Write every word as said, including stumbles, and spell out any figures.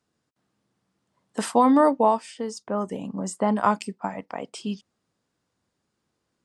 The former Walsh's building was then occupied by T.